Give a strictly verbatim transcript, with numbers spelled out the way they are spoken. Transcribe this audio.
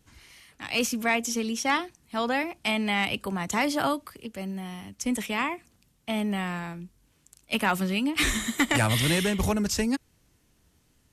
Nou, A C Bright is Elisa, helder. En uh, ik kom uit Huizen ook. Ik ben uh, twintig jaar. En uh, ik hou van zingen. Ja, want wanneer ben je begonnen met zingen?